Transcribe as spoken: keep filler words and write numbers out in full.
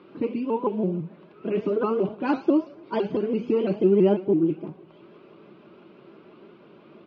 objetivo común: resolver los casos al servicio de la seguridad pública.